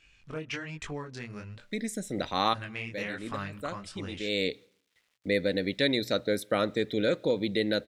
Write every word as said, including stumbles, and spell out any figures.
But I journeyed towards England, පිරිසසඳහා වැඩි නිදහසක් හිමිවේ. මේ වන විට නිව් සවුත් වේල්ස් ප්‍රාන්තය තුළ කොවිඩ් එන්නත්